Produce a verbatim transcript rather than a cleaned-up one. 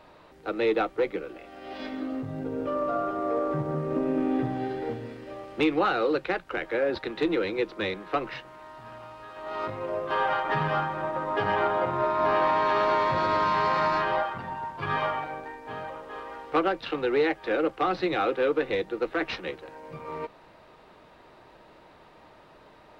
are made up regularly. Meanwhile, the cat cracker is continuing its main function. Products from the reactor are passing out overhead to the fractionator.